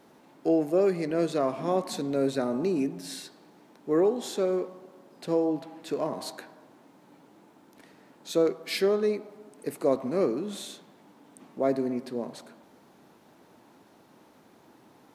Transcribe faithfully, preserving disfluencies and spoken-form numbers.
although He knows our hearts and knows our needs, we're also told to ask. So surely, if God knows, why do we need to ask?